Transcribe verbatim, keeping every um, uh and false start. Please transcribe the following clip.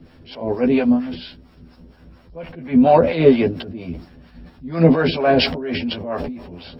is already among us. What could be more alien to the universal aspirations of our peoples